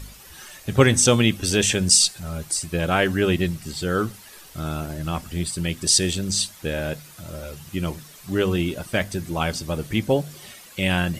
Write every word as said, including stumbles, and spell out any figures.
and put in so many positions uh, to, that I really didn't deserve, uh, and opportunities to make decisions that uh, you know really affected the lives of other people. And